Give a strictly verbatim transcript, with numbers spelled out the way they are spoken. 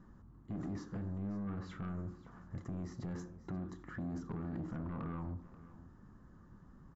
It is a new restaurant. I think it's just two to three years old if I'm not wrong.